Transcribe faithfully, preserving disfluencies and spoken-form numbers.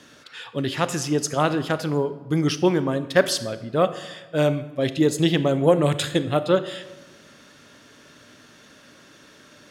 Und ich hatte sie jetzt gerade, ich hatte nur, bin gesprungen in meinen Tabs mal wieder, ähm, weil ich die jetzt nicht in meinem OneNote drin hatte.